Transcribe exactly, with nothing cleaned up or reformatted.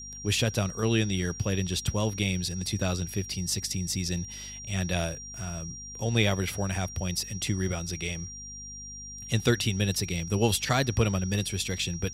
was shut down early in the year, played in just twelve games in the two thousand fifteen sixteen season, and uh, um, only averaged four and a half points and two rebounds a game in thirteen minutes a game. The Wolves tried to put him on a minutes restriction, but